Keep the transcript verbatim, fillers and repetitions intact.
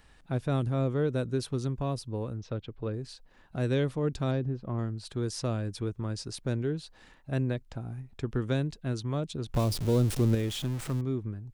I found, however, that this was impossible in such a place. I therefore tied his arms to his sides with my suspenders and necktie, to prevent as much as possible inflammation from movement.